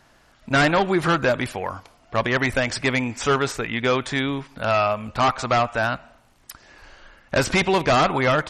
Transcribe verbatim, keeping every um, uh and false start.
Now, I know we've heard that before. Probably every Thanksgiving service that you go to um, talks about that. As people of God, we are